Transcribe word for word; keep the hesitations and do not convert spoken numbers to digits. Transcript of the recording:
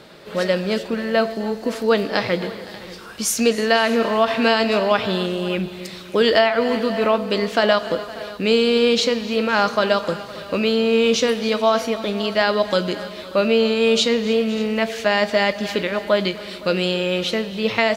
ولم يكن له كفوا أحد. بسم الله الرحمن الرحيم. قل أعوذ برب الفلق من شر ما خلق ومن شر غاسق إذا وقب ومن شر النفاثات في العقد ومن شر حاسد